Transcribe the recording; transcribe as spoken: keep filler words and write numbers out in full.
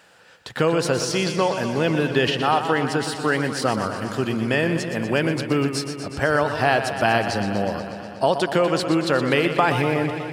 Tecovas has seasonal and limited edition offerings this spring and summer, including men's and women's boots, apparel, hats, bags, and more. All Tecovas boots are made by hand